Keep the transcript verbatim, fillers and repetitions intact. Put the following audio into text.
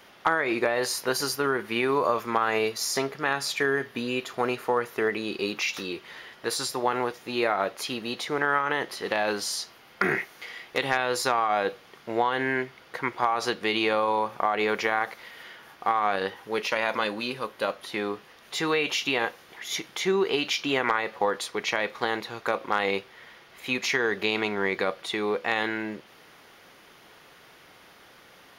Alright you guys, this is the review of my Syncmaster B twenty-four thirty H D. This is the one with the uh, T V tuner on it. It has it has uh, one composite video audio jack, uh, which I have my Wii hooked up to, two H D M I, two H D M I ports, which I plan to hook up my future gaming rig up to, and